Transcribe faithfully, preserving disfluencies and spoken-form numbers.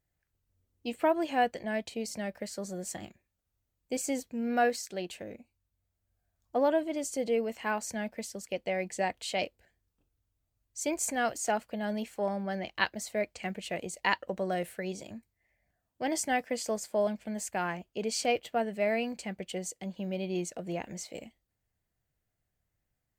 You've probably heard that no two snow crystals are the same. This is mostly true. A lot of it is to do with how snow crystals get their exact shape. Since snow itself can only form when the atmospheric temperature is at or below freezing, when a snow crystal is falling from the sky, it is shaped by the varying temperatures and humidities of the atmosphere.